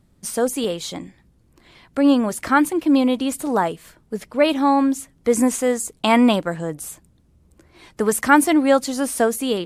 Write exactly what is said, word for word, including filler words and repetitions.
Association, bringing Wisconsin communities to life with great homes, businesses, and neighborhoods. The Wisconsin Realtors Association